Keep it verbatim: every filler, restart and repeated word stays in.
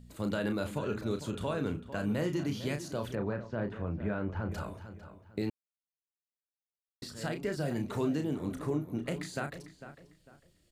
von deinem Erfolg nur zu träumen? Dann melde dich jetzt auf der Website von Björn Tantau. In zeigt er seinen Kundinnen und Kunden exakt,